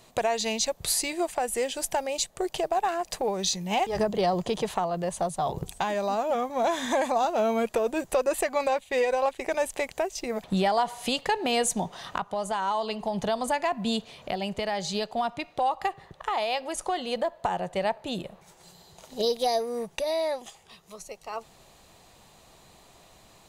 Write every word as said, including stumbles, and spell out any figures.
pra gente é possível fazer justamente porque é barato hoje, né? E a Gabriela, o que que fala dessas aulas? Ah, ela ama, ela ama. Todo, toda segunda-feira ela fica na expectativa. E ela fica mesmo. Após a aula, encontramos a Gabi. Ela interagia com a Pipoca, a égua escolhida para a terapia. Liga o cão. Você cava.